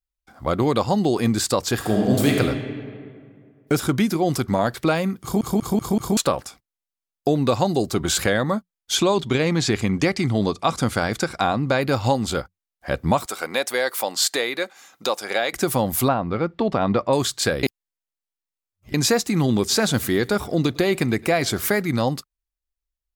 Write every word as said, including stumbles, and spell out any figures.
waardoor de handel in de stad zich kon ontwikkelen. Het gebied rond het Marktplein groeide stad. Om de handel te beschermen, sloot Bremen zich in dertienhonderdachtenvijftig aan bij de Hanze, het machtige netwerk van steden dat reikte van Vlaanderen tot aan de Oostzee. In zestienhonderdzesenveertig ondertekende keizer Ferdinand